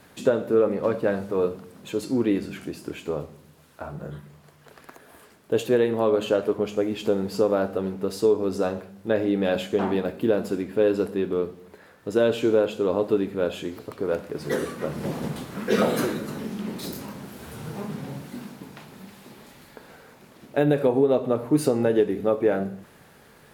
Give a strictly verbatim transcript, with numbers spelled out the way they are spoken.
Istentől, ami Atyánktól, és az Úr Jézus Krisztustól. Amen. Testvéreim, hallgassátok most meg Istenünk szavát, amint a szól hozzánk Nehémiás könyvének kilencedik fejezetéből, az első verstől a hatodik versig a következőképpen. Ennek a hónapnak huszonnegyedik napján